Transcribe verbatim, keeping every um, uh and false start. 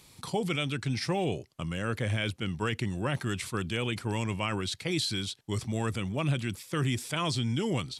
COVID under control. America has been breaking records for daily coronavirus cases with more than one hundred thirty thousand new ones.